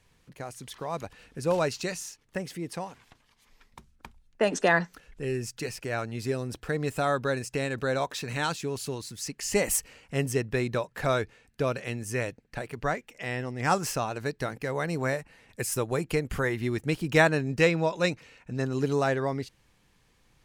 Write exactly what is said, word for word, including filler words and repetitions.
podcast subscriber. As always, Jess, thanks for your time. Thanks, Gareth. There's Jess Gower, New Zealand's premier thoroughbred and standardbred auction house, your source of success, n z b dot co dot n z. Take a break, and on the other side of it, don't go anywhere. It's the weekend preview with Mickey Gannon and Dean Watling, and then a little later on,